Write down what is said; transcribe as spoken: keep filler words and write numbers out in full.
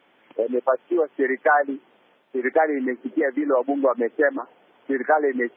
yamepatiwa serikali. Serikali imesikia vile wabunge wamesema. Serikali